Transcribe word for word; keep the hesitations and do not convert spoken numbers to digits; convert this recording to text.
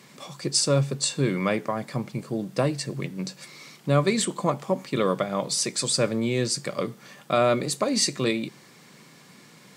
Pocket Surfer two, made by a company called Datawind. Now, these were quite popular about six or seven years ago. Um, it's basically